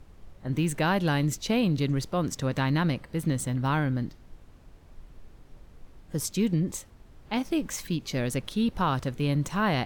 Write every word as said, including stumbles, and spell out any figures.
and these guidelines change in response to a dynamic business environment. For students, ethics feature as a key part of the entire